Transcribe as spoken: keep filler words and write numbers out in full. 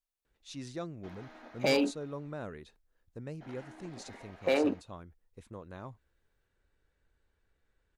She's a young woman and hey. not so long married. There may be other things to think hey. of sometime, if not now.